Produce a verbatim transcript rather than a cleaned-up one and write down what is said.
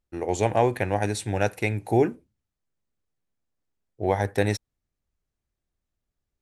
العظام قوي كان واحد اسمه نات كينج كول، وواحد تاني